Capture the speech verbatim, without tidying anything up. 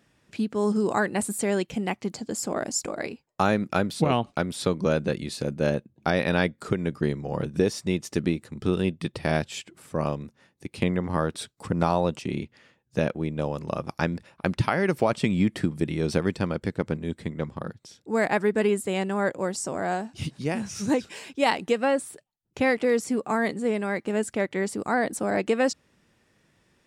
people who aren't necessarily connected to the Sora story. I'm I'm so well, I'm so glad that you said that. I and I couldn't agree more. This needs to be completely detached from the Kingdom Hearts chronology that we know and love. I'm I'm tired of watching YouTube videos every time I pick up a new Kingdom Hearts where everybody's Xehanort or Sora. Yes. Like, yeah, give us characters who aren't Xehanort, give us characters who aren't Sora, give us